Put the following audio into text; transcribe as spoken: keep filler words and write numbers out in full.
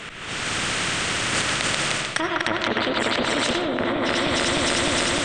Как подключиться к сети?